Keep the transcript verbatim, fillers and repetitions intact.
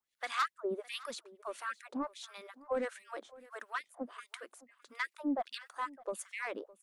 But happily the vanquished people found protection in a quarter from which they would once have had to expect nothing but implacable severity.